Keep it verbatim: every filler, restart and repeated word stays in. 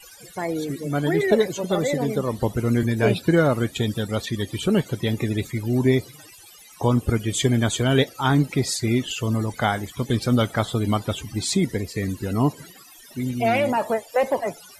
paese. Ma nella storia, scusami se ti interrompo, però nella sì. storia recente del Brasile ci sono state anche delle figure con projezione nazionale anche se sono locali. Sto pensando al caso di Marta Suplicy, per esempio, no? Quindi... Eh, ma quell'epoca